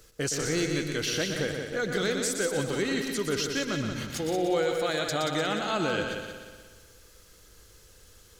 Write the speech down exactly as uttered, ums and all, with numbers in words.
Es regnet Geschenke, er grinste und rief zu bestimmen, frohe Feiertage an alle.